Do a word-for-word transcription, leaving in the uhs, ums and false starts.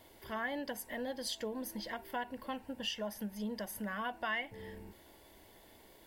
Freien das Ende des Sturmes nicht abwarten konnten, beschlossen sie, das nahe bei